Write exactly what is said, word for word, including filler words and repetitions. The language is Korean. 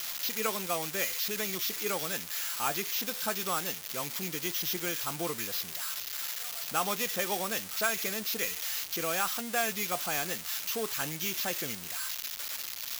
십일억 원 가운데 칠백육십일억 원은 아직 취득하지도 않은 영풍돼지 주식을 담보로 빌렸습니다. 나머지 백억 원은 짧게는 칠 일, 길어야 한 달 뒤 갚아야 하는 초단기 차입금입니다.